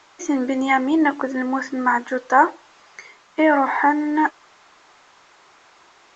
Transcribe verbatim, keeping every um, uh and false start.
lmut n Binyamin akked lmut n Meɛǧuṭa, iṛuḥen